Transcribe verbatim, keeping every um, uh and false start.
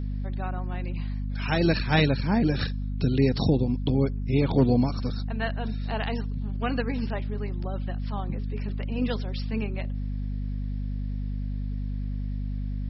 Lord God Almighty. Heilig, heilig, heilig. De leert God om, de Heer God almachtig. And that, um, and I, one of the reasons I really love that song is because the angels are singing it